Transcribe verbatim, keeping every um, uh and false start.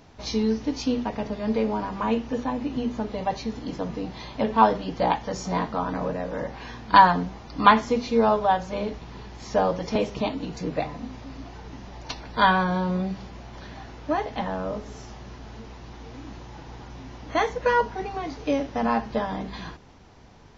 Choose to cheat, like I told you on day one, I might decide to eat something. If I choose to eat something, it'll probably be that to snack on or whatever. Um, my six-year-old loves it, so the taste can't be too bad. Um, what else? That's about pretty much it that I've done.